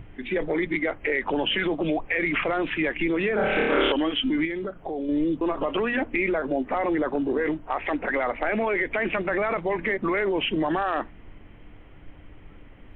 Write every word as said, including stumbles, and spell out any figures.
policía política eh, conocido como Eric Francis Aquino Lleras, se personó en su vivienda con un, una patrulla y la montaron y la condujeron a Santa Clara. Sabemos de que está en Santa Clara porque luego su mamá